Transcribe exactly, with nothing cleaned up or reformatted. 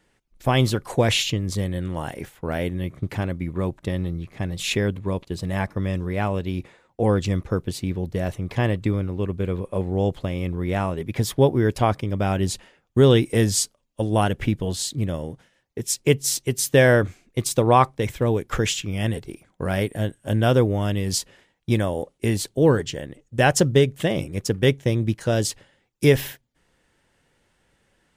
finds their questions in in life, right? And it can kind of be roped in, and you kind of share the rope. There's an acronym: reality, origin, purpose, evil, death, and kind of doing a little bit of a role play in reality. Because what we were talking about is really is a lot of people's, you know, it's it's it's their it's the rock they throw at Christianity, right? A, another one is, you know, is origin. That's a big thing. It's a big thing because if